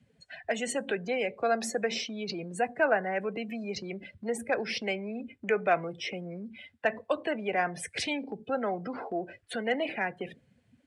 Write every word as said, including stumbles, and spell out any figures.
A že se to děje, kolem sebe šířím, zakalené vody vířím, dneska už není doba mlčení, tak otevírám skřínku plnou duchu, co nenechá tě v